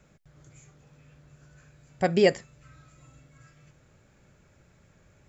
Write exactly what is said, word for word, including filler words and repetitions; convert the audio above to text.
побед